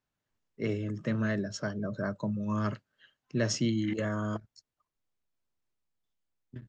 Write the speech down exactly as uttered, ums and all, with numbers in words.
eh, el tema de la sala, o sea, acomodar la silla.